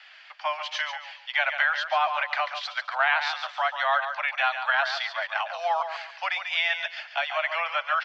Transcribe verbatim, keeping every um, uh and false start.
Opposed to, you got a bare spot when it comes to the grass in the front yard and putting down grass seed right now. Or putting in, uh, you want to go to the nursery.